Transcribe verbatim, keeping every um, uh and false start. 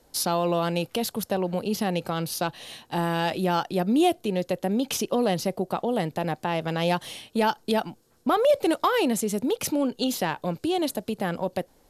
oloani, keskustellut mun isäni kanssa ää, ja, ja miettinyt, että miksi olen se, kuka olen tänä päivänä. Ja, ja, ja mä oon miettinyt aina siis, että miksi mun isä on pienestä pitäen opettanut